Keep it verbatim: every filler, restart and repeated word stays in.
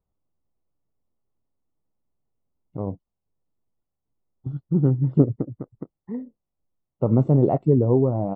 اه. طب مثلا الاكل اللي هو